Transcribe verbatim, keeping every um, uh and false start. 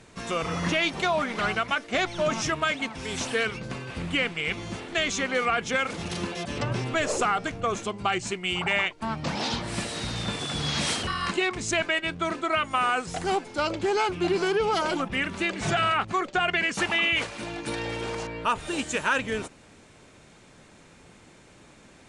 Jake'e oyun oynamak hep hoşuma gitmiştir. Gemim, neşeli Roger ve sadık dostum Bay Smee. Kimse beni durduramaz. Kaptan, gelen birileri var. Bu bir timsah. Kurtar beni Smee. Hafta içi her gün